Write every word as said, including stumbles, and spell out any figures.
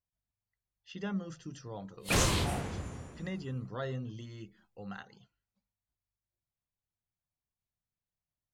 She then moved to Toronto and met Canadian Brian Lee O'Malley.